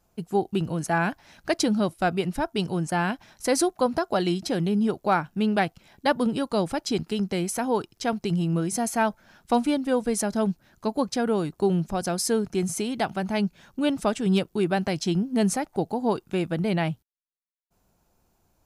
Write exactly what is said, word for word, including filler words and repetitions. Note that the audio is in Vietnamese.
dịch vụ bình ổn giá. Các trường hợp và biện pháp bình ổn giá sẽ giúp công tác quản lý trở nên hiệu quả, minh bạch, đáp ứng yêu cầu phát triển kinh tế xã hội trong tình hình mới ra sao? Phóng viên vê o vê Giao thông có cuộc trao đổi cùng Phó Giáo sư Tiến sĩ Đặng Văn Thanh, nguyên Phó Chủ nhiệm Ủy ban Tài chính Ngân sách của Quốc hội về vấn đề này.